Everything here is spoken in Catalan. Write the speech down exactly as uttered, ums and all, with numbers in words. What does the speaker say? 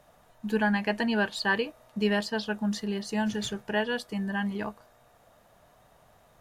Durant aquest aniversari, diverses reconciliacions i sorpreses tindran lloc.